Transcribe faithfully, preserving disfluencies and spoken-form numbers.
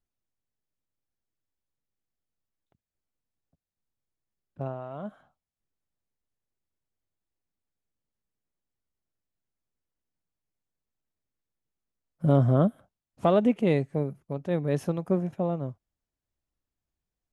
Tá. Aham. Fala de quê? Co- Conta aí, esse eu nunca ouvi falar, não.